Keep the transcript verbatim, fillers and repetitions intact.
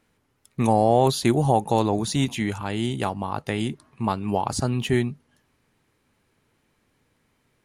我小學個老師住喺油麻地文華新村